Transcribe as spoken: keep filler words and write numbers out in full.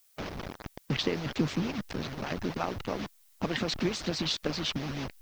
Ich sehe mich auf ihn, dass er weiter glaubt habe. Aber ich habe gewusst, das ist, das ist Moni.